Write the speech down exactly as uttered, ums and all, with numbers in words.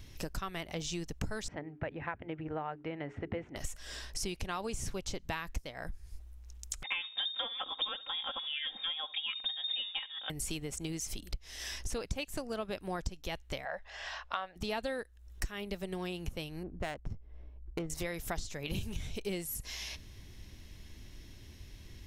a comment as you the person, but you happen to be logged in as the business. So you can always switch it back there and see this news feed. So it takes a little bit more to get there. Um, the other kind of annoying thing that is very frustrating is